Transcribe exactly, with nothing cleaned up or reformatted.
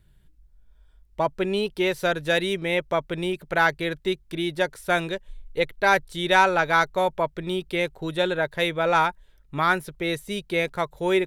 पपनीके सर्जरीमे पपनीक प्राकृतिक क्रीजक सङ्ग एकटा चीरा लगा कऽ पपनीकेँ खुजल रखैवला मांसपेशीकेँ खखोरि कऽ ओकरा काटल जाइत छै।